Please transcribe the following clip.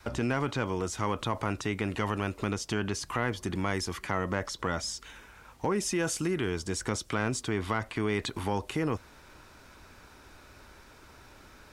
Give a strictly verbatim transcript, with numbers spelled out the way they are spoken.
But inevitable is how a top Antiguan government minister describes the demise of Carib Express. O E C S leaders discuss plans to evacuate Volcano